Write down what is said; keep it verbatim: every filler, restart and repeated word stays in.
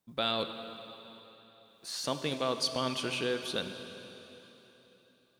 about something about sponsorships and